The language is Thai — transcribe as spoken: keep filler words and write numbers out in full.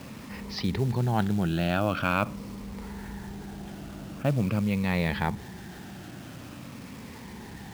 สี่ทุ่มเขานอนกันหมดแล้วอะครับให้ผมทำยังไงอะครับ